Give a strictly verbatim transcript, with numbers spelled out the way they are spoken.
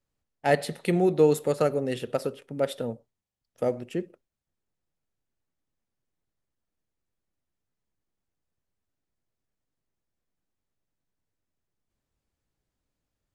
Aí, tipo, que mudou os protagonistas, passou, tipo, o bastão. Foi algo do tipo?